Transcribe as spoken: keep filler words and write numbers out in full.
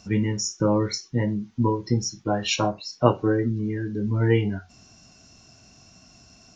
Convenience stores and boating supply shops operate near the marina.